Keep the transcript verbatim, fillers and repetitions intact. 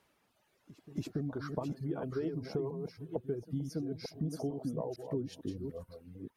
Ich bin gespannt wie ein Regenschirm, ob er diesen Spießrutenlauf durchstehen wird.